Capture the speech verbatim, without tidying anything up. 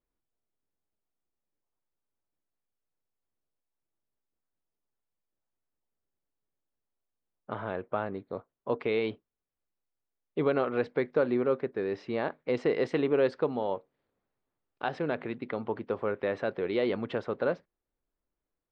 Ajá, el pánico. Ok. Y bueno, respecto al libro que te decía, ese, ese libro es como, hace una crítica un poquito fuerte a esa teoría y a muchas otras,